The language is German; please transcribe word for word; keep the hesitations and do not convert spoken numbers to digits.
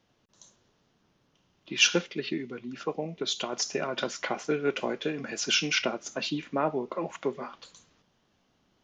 Die schriftliche Überlieferung des Staatstheaters Kassel wird heute im Hessischen Staatsarchiv Marburg aufbewahrt.